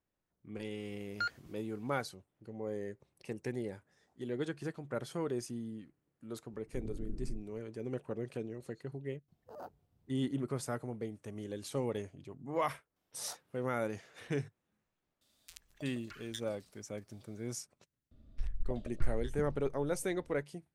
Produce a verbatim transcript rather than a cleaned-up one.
me, me dio un mazo como de que él tenía. Y luego yo quise comprar sobres y los compré que en dos mil diecinueve, ya no me acuerdo en qué año fue que jugué. Y, y me costaba como veinte mil el sobre. Y yo, ¡buah! Fue madre. Sí, exacto, exacto. Entonces, complicado el tema, pero aún las tengo por aquí.